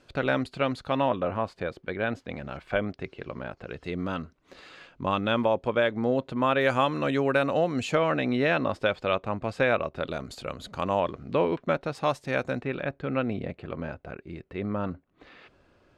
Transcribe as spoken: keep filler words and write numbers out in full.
efter Lemströms kanal där hastighetsbegränsningen är femtio kilometer i timmen. Mannen var på väg mot Mariehamn och gjorde en omkörning genast efter att han passerat Lemströms kanal. Då uppmättes hastigheten till etthundranio kilometer i timmen.